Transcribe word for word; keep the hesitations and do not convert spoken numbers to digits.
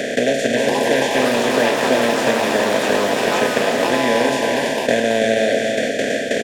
And that's another question. Thank you very much for checking out our videos. And, uh,